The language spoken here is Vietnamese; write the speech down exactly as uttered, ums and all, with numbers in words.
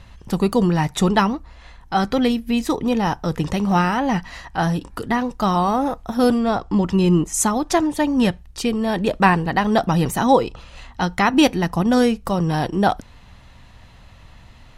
Rồi cuối cùng là trốn đóng. À, tôi lấy ví dụ như là ở tỉnh Thanh Hóa là à, đang có hơn một nghìn sáu trăm doanh nghiệp trên địa bàn là đang nợ bảo hiểm xã hội. À, cá biệt là có nơi còn nợ